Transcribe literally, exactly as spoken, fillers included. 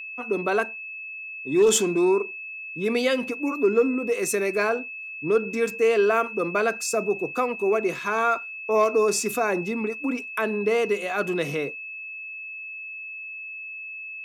ɗo Balak, Youssou Ndour yimi yanki ɓurɗo lollude e Sénégal noddirte lamɗo Balak sabu ko kanko waɗi haa oɗo sifa jimri ɓuri andede e aduna he.